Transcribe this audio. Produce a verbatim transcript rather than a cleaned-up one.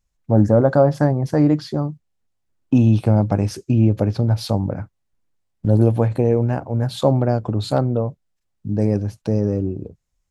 Volteo la cabeza en esa dirección y que me aparece, y aparece una sombra. No te lo puedes creer, una, una sombra cruzando de, de este, del,